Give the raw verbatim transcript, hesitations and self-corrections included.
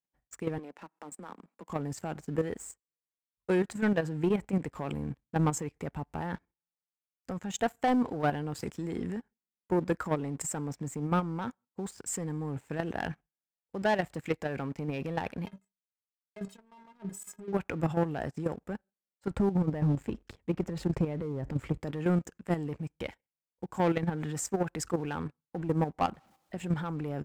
skriva ner pappans namn på Collins födelsebevis. Och utifrån det så vet inte Colin vem hans riktiga pappa är. De första fem åren av sitt liv bodde Colin tillsammans med sin mamma hos sina morföräldrar. Och därefter flyttade de till en egen lägenhet. Eftersom mamma hade svårt att behålla ett jobb så tog hon det hon fick, vilket resulterade i att de flyttade runt väldigt mycket. Och Colin hade det svårt i skolan och blev mobbad eftersom han blev